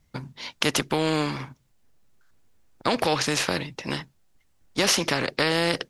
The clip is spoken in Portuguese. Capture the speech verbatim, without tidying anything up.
Que é tipo um. É um corte diferente, né? E assim, cara, é.